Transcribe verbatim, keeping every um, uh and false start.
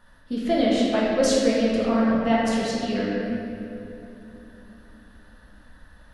He finished by whispering into Arnold Baxter's ear.